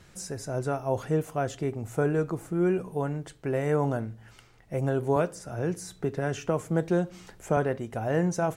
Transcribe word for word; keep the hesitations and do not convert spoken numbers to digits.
Es ist also auch hilfreich gegen Völlegefühl und Blähungen. Engelwurz als Bitterstoffmittel fördert die Gallensaft